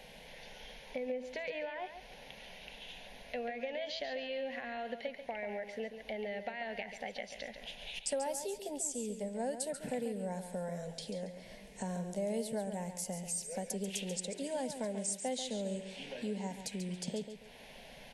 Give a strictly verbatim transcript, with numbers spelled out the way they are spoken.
I'm Mister Eli, and we're going to show you how the pig farm works in the, in the biogas digester. So as you can see, the roads are pretty rough around here. Um, there is road access, but to get to Mister Eli's farm especially, you have to take